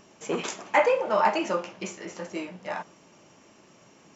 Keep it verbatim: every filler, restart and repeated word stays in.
I think no I think it's okay it's it's the same ya